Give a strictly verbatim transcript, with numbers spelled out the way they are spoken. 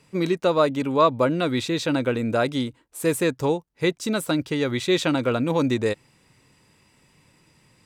ಮಿಲಿತವಾಗಿರುವ ಬಣ್ಣ ವಿಶೇಷಣಗಳಿಂದಾಗಿ ಸೆಸೊಥೋ ಹೆಚ್ಚಿನ ಸಂಖ್ಯೆಯ ವಿಶೇಷಣಗಳನ್ನು ಹೊಂದಿದೆ.